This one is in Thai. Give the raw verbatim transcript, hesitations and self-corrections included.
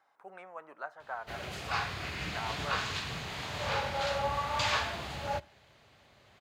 พรุ่งนี้วันหยุดราชการนะดาวด้วย